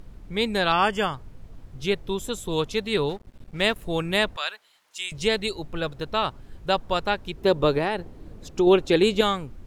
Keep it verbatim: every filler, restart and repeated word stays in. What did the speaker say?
में नराज आं जे तुस सोचदे ओ में फोनै पर चीजै दी उपलब्धता दा पता कीते बगैर स्टोर चली जाङ।